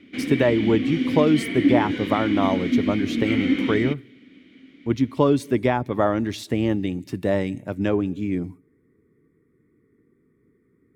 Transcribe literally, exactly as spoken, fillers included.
today, would you close the gap of our knowledge of understanding prayer? Would you close the gap of our understanding today of knowing you?